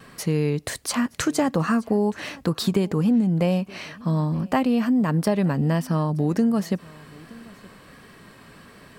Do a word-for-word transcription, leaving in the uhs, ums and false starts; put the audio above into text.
투자, 투자도 하고 또 기대도 했는데 어, 딸이 한 남자를 만나서 모든 것을